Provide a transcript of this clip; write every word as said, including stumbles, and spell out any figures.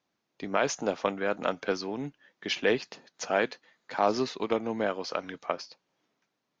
Die meisten davon werden an Person, Geschlecht, Zeit, Kasus oder Numerus angepasst.